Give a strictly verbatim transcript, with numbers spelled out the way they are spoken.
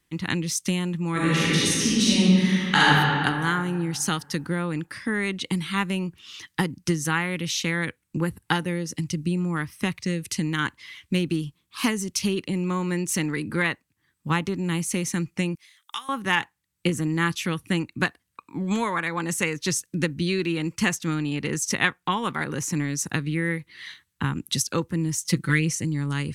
and to understand more the nutritious teaching, of allowing yourself to grow in courage and having a desire to share it with others and to be more effective, to not maybe hesitate in moments and regret, why didn't I say something? All of that is a natural thing. But more what I want to say is just the beauty and testimony it is to all of our listeners of your um, just openness to grace in your life.